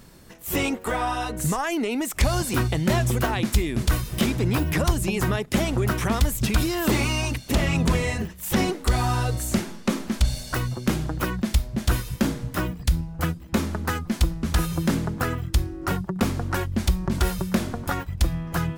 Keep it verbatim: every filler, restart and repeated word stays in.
Think Grogs. My name is Cozy, and that's what I do. Keeping you cozy is my penguin promise to you. Think Penguin, think Grogs.